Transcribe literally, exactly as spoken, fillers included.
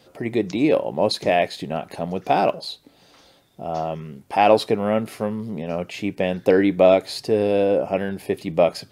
pretty good deal. Most kayaks do not come with paddles. Um, paddles can run from, you know, cheap end thirty bucks to one hundred fifty bucks